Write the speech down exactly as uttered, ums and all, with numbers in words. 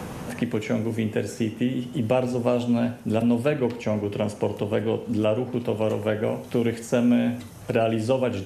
pociągów Intercity i bardzo ważne dla nowego ciągu transportowego, dla ruchu towarowego, który chcemy realizować